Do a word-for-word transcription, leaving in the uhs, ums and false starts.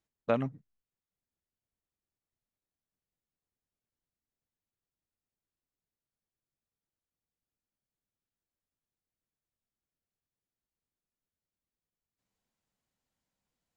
Claro.